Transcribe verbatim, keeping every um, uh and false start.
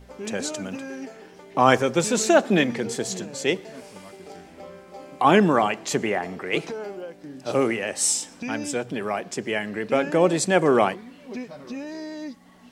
Testament. Either there's a certain inconsistency. I'm right to be angry. Oh yes, I'm certainly right to be angry, but God is never right.